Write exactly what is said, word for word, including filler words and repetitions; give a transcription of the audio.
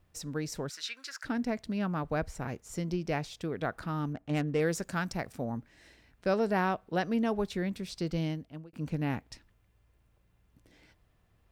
some resources, you can just contact me on my website, cindy dash stewart dot com, and there's a contact form. Fill it out. Let me know what you're interested in, and we can connect.